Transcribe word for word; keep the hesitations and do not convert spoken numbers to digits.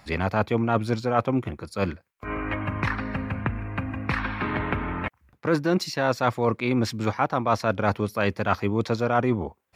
ዜናታት እዮም ናብ ዝርዝራቶም ክንቅጽል ፕሬዝዳንት ኢሳያስ አፈወርቂ ምስ ብዙሓት ኣምባሳደራት ወጻኢ ተራኺቡ ተዘራሪቡ